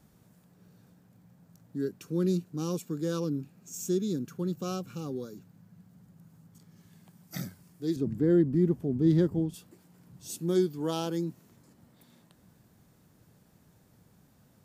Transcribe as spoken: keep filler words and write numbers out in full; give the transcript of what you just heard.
You're at twenty miles per gallon city and twenty-five highway. These are very beautiful vehicles, smooth riding.